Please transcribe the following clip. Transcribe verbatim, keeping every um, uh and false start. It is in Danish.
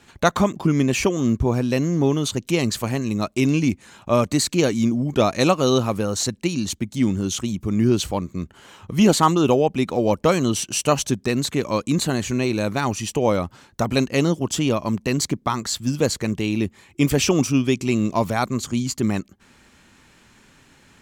Der kom kulminationen på halvanden måneds regeringsforhandlinger endelig, og det sker i en uge, der allerede har været særdeles begivenhedsrig på nyhedsfronten. Vi har samlet et overblik over døgnets største danske og internationale erhvervshistorier, der blandt andet roterer om Danske Banks hvidvaskskandale, inflationsudviklingen og verdens rigeste mand.